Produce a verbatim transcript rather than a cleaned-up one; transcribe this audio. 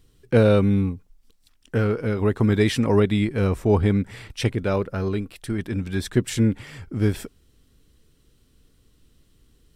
um, uh, a recommendation already uh, for him. Check it out. I'll link to it in the description with